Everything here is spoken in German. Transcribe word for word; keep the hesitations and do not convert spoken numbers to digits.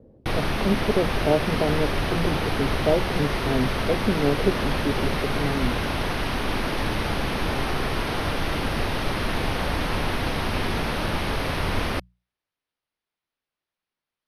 Das unsere Straßenbahn jetzt stündig zwischen zwei zentralen Strecken nördlich und südlich des Mains.